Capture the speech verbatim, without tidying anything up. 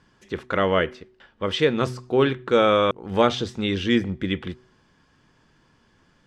в кровати. Вообще, насколько ваша с ней жизнь переплетена?